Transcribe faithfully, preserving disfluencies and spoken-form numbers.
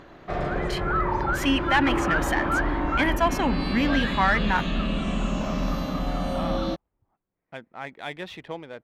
See, that makes no sense. And it's also really hard not... I, I, I guess she told me that